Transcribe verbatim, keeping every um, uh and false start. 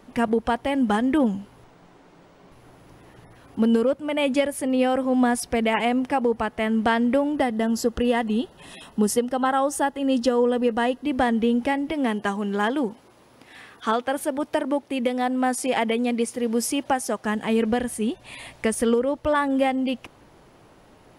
Kabupaten Bandung. Menurut manajer senior Humas P D A M Kabupaten Bandung Dadang Supriyadi, musim kemarau saat ini jauh lebih baik dibandingkan dengan tahun lalu. Hal tersebut terbukti dengan masih adanya distribusi pasokan air bersih ke seluruh pelanggan di